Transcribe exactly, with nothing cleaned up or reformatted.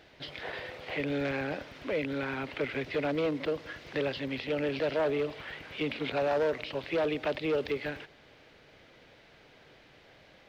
en, la, en el perfeccionamiento de las emisiones de radio y en su labor social y patriótica.